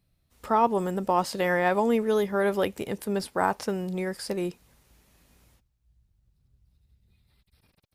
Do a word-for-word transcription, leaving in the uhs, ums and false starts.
problem in the Boston area. I've only really heard of like the infamous rats in New York City.